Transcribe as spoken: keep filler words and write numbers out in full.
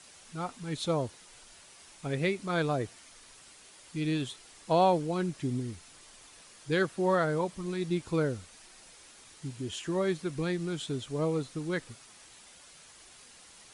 not myself. I hate my life. It is all one to me. Therefore I openly declare, He destroys the blameless as well as the wicked.